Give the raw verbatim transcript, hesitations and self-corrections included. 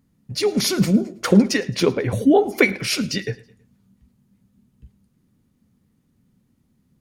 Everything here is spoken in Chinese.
救世主重建这被荒废的世界。